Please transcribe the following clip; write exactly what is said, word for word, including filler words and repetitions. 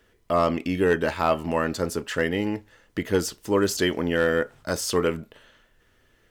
um, eager to have more intensive training, because Florida State, when you're a sort of